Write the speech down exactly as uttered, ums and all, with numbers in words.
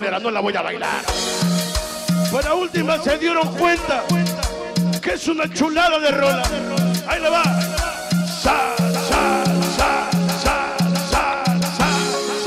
pero no la voy a bailar. Por la última se dieron cuenta que es una chulada de rola. Ahí le va. Sa, sa, sa.